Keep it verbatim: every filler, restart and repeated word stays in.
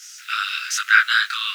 สัปดาห์หน้าก็